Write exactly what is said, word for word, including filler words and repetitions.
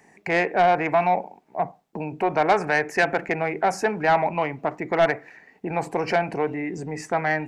che arrivano appunto dalla Svezia, perché noi assembliamo, noi in particolare il nostro centro di smistamento